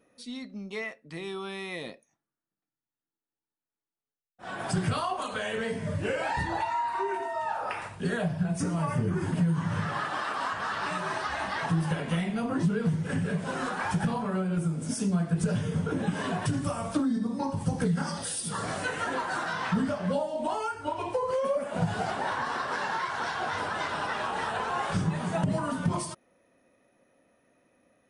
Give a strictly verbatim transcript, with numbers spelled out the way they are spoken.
Sydenge 대회. Tacoma, baby. Yeah. Yeah, that's how I feel. Who's got gang numbers, really? Tacoma really doesn't seem like the type. Two five three in the motherfucking house. We got Walmart, motherfucker. Borders busted.